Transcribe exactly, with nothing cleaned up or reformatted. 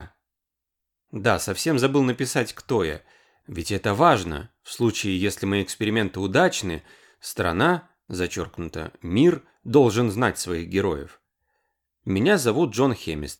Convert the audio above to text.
Да, совсем забыл написать, кто я. Ведь это важно. В случае, если мои эксперименты удачны, страна, зачеркнуто, мир, должен знать своих героев. Меня зовут Джон Хемист.